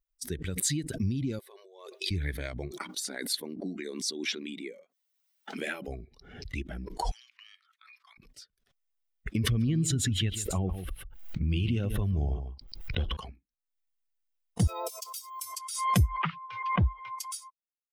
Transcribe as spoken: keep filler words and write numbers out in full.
Der platziert Mediavermor ihre Werbung abseits von Google und Social Media. Werbung, die beim Kunden ankommt. Informieren Sie sich jetzt auf mediavermor punkt com.